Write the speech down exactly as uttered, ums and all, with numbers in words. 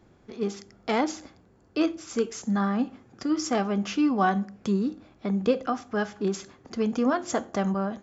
is S eight six nine two seven three one T and date of birth is twenty-one September